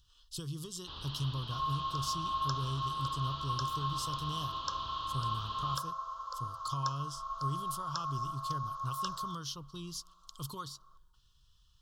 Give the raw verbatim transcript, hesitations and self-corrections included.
So if you visit akimbo dot link, you'll see a way that you can upload a thirty second ad for a nonprofit, for a cause, or even for a hobby that you care about. Nothing commercial, please. Of course,